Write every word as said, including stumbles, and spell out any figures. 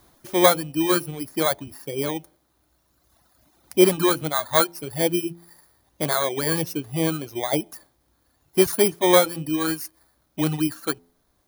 Faithful love endures when we feel like we've failed. It endures when our hearts are heavy and our awareness of him is light. His faithful love endures when we forget